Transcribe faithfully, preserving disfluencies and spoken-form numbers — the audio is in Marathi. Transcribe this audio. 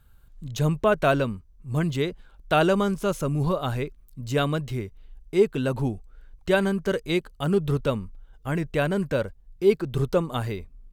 झंपा तालम म्हणजे तालमांचा समूह आहे ज्यामध्ये एक लघु, त्यानंतर एक अनुधृतम आणि त्यानंतर एक धृतम आहे.